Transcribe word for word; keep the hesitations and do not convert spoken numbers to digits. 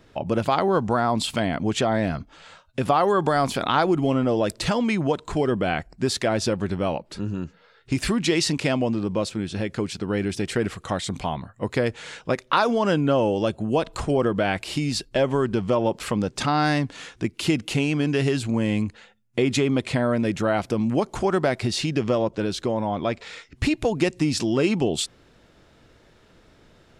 But if I were a Browns fan, which I am, if I were a Browns fan, I would want to know, like, tell me what quarterback this guy's ever developed. Mm-hmm. He threw Jason Campbell under the bus when he was the head coach of the Raiders. They traded for Carson Palmer, okay? Like, I want to know, like, what quarterback he's ever developed from the time the kid came into his wing. A J McCarron, they draft him. What quarterback has he developed that has gone on? Like, people get these labels.